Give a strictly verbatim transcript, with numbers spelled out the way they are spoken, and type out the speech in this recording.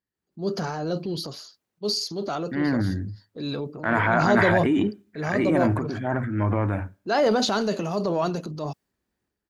متعة لا توصف، بُص متعة لا توصف، إمم. ال أنا ح أنا الهضبة، حقيقي، حقيقي أنا الهضبة ما كنتش ال أعرف الموضوع ده. لأ يا باشا عندك الهضبة وعندك الضها